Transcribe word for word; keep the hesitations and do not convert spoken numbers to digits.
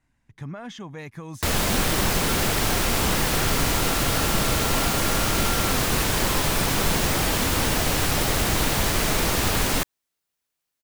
Commercial vehicles.